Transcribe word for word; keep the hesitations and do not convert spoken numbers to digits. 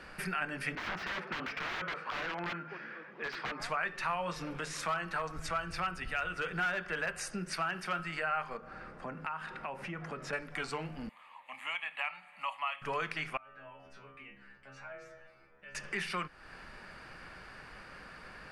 an den Finanzhilfen und Steuerbefreiungen ist von zweitausend bis zweitausendzweiundzwanzig, also innerhalb der letzten zweiundzwanzig Jahre, von acht auf vier Prozent gesunken und würde dann nochmal deutlich weiter auch zurückgehen. Das heißt, es ist schon